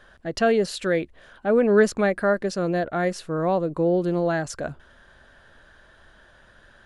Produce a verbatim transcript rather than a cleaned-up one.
I tell you straight, I wouldn't risk my carcass on that ice for all the gold in Alaska.